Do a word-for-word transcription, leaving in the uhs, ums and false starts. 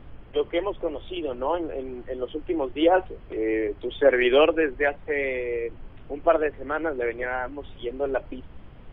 lo que hemos conocido, ¿no? En, en, en los últimos días, eh, tu servidor desde hace un par de semanas le veníamos siguiendo la pista